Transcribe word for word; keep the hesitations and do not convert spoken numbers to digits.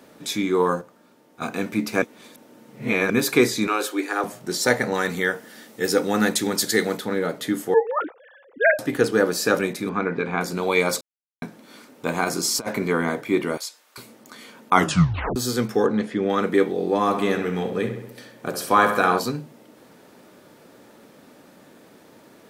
to your uh, M P ten. And in this case, you notice we have the second line here is at one ninety-two dot one sixty-eight dot one twenty dot twenty-four. That's because we have a seventy-two hundred that has an O A S that has a secondary I P address. Our, this is important if you want to be able to log in remotely. That's five thousand.